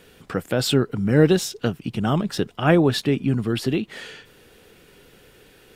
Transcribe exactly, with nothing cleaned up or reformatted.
Professor Emeritus of Economics at Iowa State University.